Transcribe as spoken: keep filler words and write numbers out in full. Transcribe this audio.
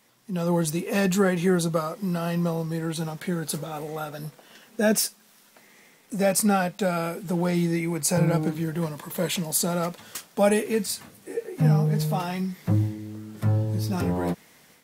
In other words, the edge right here is about nine millimeters, and up here it's about eleven. That's that's not uh, the way that you would set it up if you're doing a professional setup, but it, it's you know it's fine. It's not a great.